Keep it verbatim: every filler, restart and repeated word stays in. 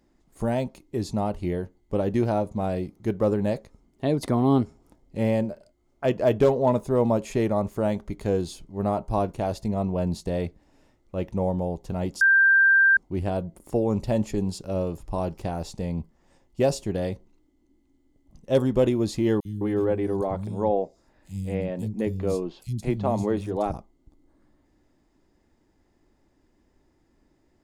Frank is not here, but I do have my good brother Nick. Hey, what's going on? And I, I don't want to throw much shade on Frank because we're not podcasting on Wednesday like normal. Tonight's we had full intentions of podcasting yesterday. Everybody was here. We were ready to rock and roll. And Nick goes, "Hey, Tom, where's your lap?"